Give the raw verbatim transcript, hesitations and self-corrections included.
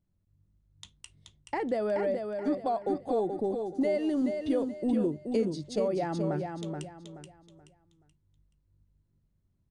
Edewere mkpọ okoko n'elu mpio ụlọ eji chọọ ya mma.